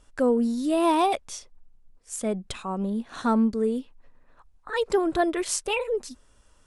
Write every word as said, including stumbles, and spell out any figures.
go yet," said Tommy humbly. "I don't understand